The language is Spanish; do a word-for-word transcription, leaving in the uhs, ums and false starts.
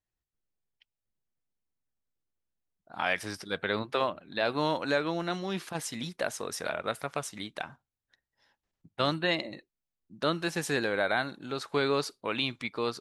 A ver, si le pregunto, le hago, le hago una muy facilita, socio, la verdad está facilita. ¿Dónde, dónde se celebrarán los Juegos Olímpicos